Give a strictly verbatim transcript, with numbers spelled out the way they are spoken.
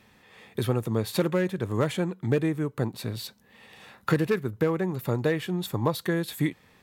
is one of the most celebrated of Russian medieval princes, credited with building the foundations for Moscow's future.